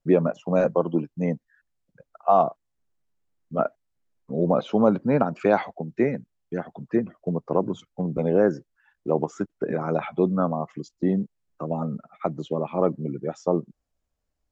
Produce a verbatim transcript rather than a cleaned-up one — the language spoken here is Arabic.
بيئه مقسومه برضو الاثنين. اه ما ومقسومه الاثنين عند فيها حكومتين، فيها حكومتين، حكومه طرابلس وحكومه بني غازي. لو بصيت على حدودنا مع فلسطين طبعا حدث ولا حرج من اللي بيحصل،